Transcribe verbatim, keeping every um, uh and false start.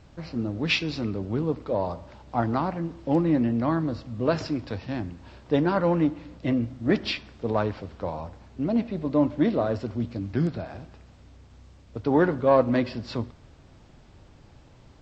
and the wishes and the will of God are not an, only an enormous blessing to Him. They not only enrich the life of God, and many people don't realize that we can do that, but the Word of God makes it so